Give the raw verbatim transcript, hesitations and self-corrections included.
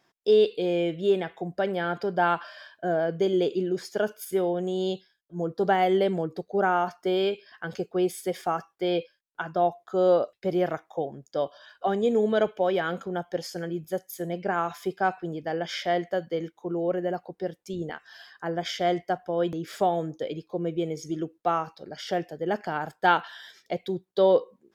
e, ehm, viene accompagnato da, uhm, delle illustrazioni molto belle, molto curate, anche queste fatte ad hoc per il racconto. Ogni numero poi ha anche una personalizzazione grafica, quindi dalla scelta del colore della copertina, alla scelta poi dei font e di come viene sviluppato, la scelta della carta, è tutto